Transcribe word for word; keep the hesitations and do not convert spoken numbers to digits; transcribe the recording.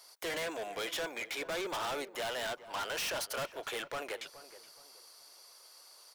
तिने मुंबईच्या मिठीबाई महाविद्यालयात मानसशास्त्रात उखेलपण घेतलं.